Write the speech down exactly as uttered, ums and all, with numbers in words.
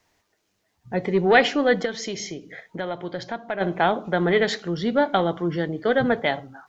Atribueixo l'exercici de la potestat parental de manera exclusiva a la progenitora materna.